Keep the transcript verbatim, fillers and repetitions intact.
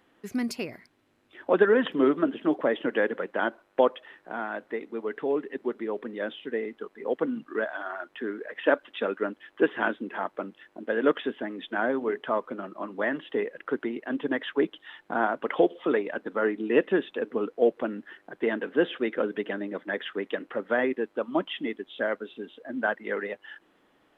movement here? Well, there is movement. There's no question or doubt about that. But uh, they, we were told it would be open yesterday. It would be open uh, to accept the children. This hasn't happened. And by the looks of things now, we're talking on, on Wednesday. It could be into next week. Uh, but hopefully, at the very latest, it will open at the end of this week or the beginning of next week and provided the much-needed services in that area.